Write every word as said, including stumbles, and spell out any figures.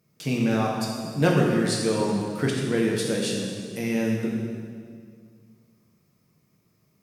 came out a number of years ago on a Christian radio station, and the